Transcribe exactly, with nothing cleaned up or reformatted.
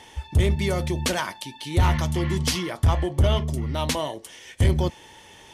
Bem pior que o crack, que aca todo dia, cabo branco na mão. Enquanto